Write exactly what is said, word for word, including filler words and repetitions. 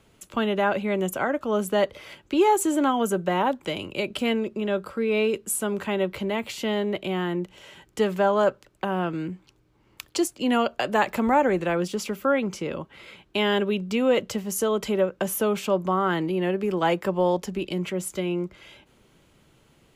pointed out here in this article is that B S isn't always a bad thing. It can, you know, create some kind of connection and develop um, just, you know, that camaraderie that I was just referring to. And we do it to facilitate a, a social bond, you know, to be likable, to be interesting.